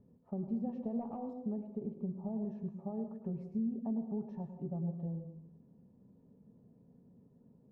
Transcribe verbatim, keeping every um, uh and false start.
Von dieser Stelle aus möchte ich dem polnischen Volk durch Sie eine Botschaft übermitteln.